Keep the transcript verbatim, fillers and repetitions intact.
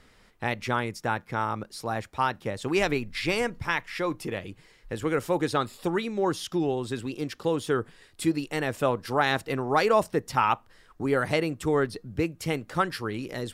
at giants.com slash podcast. So we have a jam-packed show today as we're going to focus on three more schools as we inch closer to the N F L draft. And right off the top, we are heading towards Big Ten country as